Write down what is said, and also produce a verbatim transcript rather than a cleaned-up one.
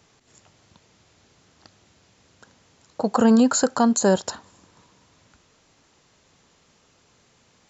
кукрыниксы концерт